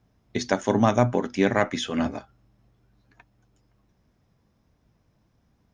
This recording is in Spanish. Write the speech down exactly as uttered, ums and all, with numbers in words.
Está formada por tierra apisonada.